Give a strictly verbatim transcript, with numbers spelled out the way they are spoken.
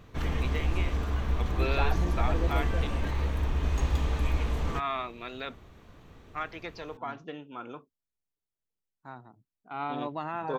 जाएंगे अब सात आठ दिन। हाँ मतलब, हाँ ठीक है चलो पाँच दिन मान लो। हाँ हाँ। आ, हम्म। वहाँ तो